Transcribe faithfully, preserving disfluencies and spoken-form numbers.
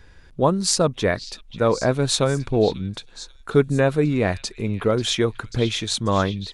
One subject, though ever so important, could never yet engross your capacious mind,